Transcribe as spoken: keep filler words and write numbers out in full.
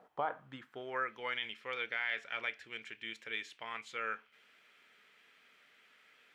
But before going any further, guys, I'd like to introduce today's sponsor.